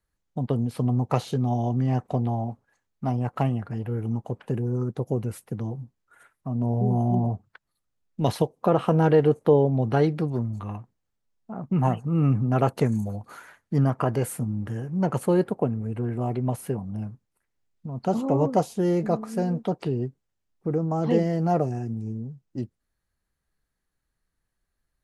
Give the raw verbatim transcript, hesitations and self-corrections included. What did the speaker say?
本当にその昔の都のなんやかんやがいろいろ残ってるとこですけど、あうんうん。のーまあ、そこから離れるともう大部分が、あまあ、はい。うん、奈良県も田舎ですんで、なんかそういうとこにもいろいろありますよね。まあ、確かそうです私、学生のね。時、車はい。で奈良に行っ